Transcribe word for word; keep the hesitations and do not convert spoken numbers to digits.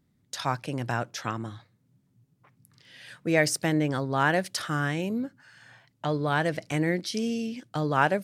talking about trauma. We are spending a lot of time, a lot of energy, a lot of